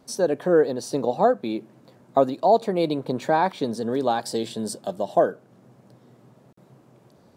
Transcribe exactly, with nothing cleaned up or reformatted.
that occur in a single heartbeat are the alternating contractions and relaxations of the heart.